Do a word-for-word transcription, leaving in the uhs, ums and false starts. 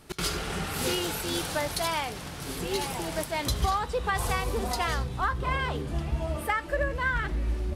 sixty percent, sixty percent, forty percent discount. Okay, สักครู่นะ